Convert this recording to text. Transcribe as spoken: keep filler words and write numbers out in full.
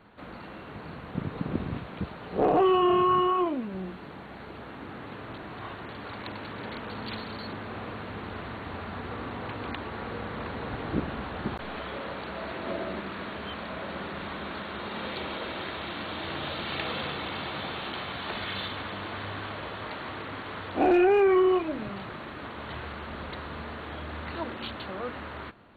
Ouch, turd.